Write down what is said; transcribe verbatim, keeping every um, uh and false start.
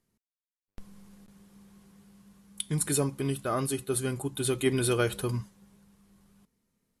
Insgesamt bin ich der Ansicht, dass wir ein gutes Ergebnis erreicht haben.